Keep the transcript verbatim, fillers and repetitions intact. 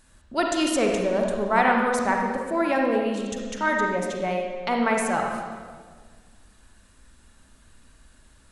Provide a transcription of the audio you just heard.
What do you say, Travilla, to a ride on horseback with the four young ladies you took charge of yesterday, and myself?